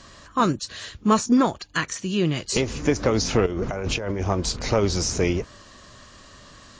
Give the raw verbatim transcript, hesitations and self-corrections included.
Hunt must not axe the unit. If this goes through and Jeremy Hunt closes the